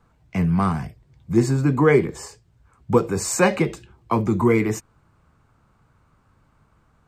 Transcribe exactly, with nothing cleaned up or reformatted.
and mine. This is the greatest. But the second of the greatest